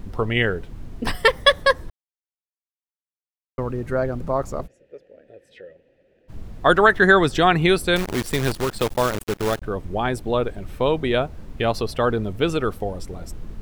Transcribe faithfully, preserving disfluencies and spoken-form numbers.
premiered. Already a drag on the box office at this point. That's true. Our director here was John Huston. We've seen his work so far as the director of Wise Blood and Phobia. He also starred in The Visitor for us last